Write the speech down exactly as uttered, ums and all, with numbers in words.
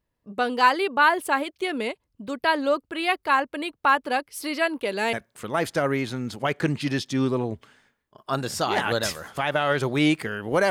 बंगाली बाल साहित्यमे दूटा लोकप्रिय काल्पनिक पात्रक सृजन केलनि। For lifestyle reasons, why couldn't you just do a little on the side, yeah, whatever, five hours a week or whatever.